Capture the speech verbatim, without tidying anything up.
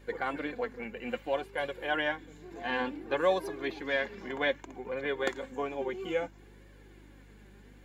the country, like in the, in the forest kind of area, and the roads which were we were when we were going over here,